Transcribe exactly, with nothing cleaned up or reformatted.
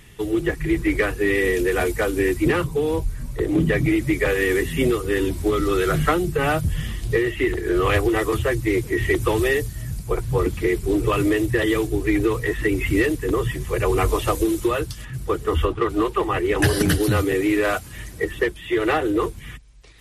Muchas críticas de, del alcalde de Tinajo, eh, mucha crítica de vecinos del pueblo de La Santa, es decir, no es una cosa que, que se tome pues porque puntualmente haya ocurrido ese incidente, ¿no? Si fuera una cosa puntual, pues nosotros no tomaríamos ninguna medida excepcional, ¿no?